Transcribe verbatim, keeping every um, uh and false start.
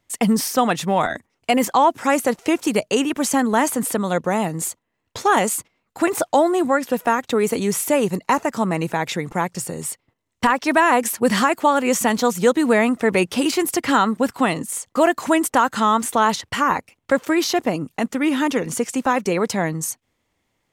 and so much more. And is all priced at fifty to eighty percent less than similar brands. Plus, Quince only works with factories that use safe and ethical manufacturing practices. Pack your bags with high-quality essentials you'll be wearing for vacations to come with Quince. Go to quince.com slash pack for free shipping and three sixty-five day returns.